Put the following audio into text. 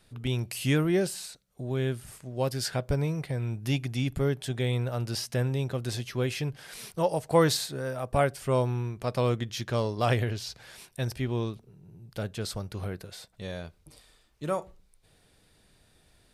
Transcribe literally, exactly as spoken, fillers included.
being curious with what is happening and dig deeper to gain understanding of the situation. Oh, of course, uh, apart from pathological liars and people that just want to hurt us. Yeah. You know,